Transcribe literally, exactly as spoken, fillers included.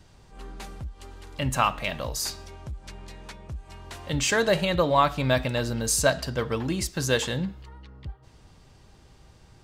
and top handles. Ensure the handle locking mechanism is set to the release position